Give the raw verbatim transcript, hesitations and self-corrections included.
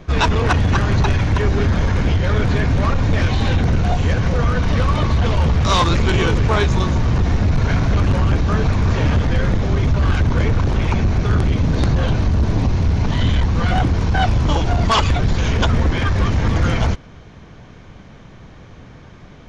Oh, this video is priceless. Oh my.